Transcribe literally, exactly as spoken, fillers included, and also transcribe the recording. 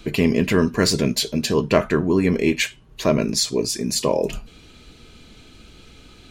became interim president until Doctor William H. Plemons was installed.